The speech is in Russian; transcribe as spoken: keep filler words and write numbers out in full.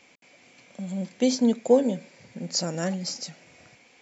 песни коми национальности